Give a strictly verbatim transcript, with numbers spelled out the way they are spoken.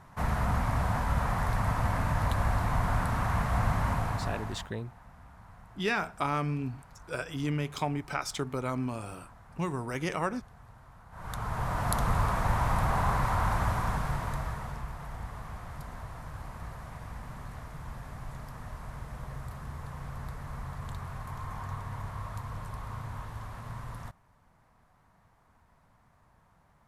Side of the screen. Yeah, um, uh, you may call me pastor, but I'm uh, more of a reggae artist.